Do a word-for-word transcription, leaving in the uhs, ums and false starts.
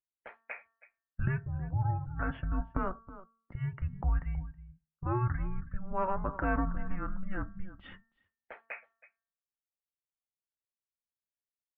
Lenguru National Park tye ki godi ma ori pi mwaka ma kato milion mia abic.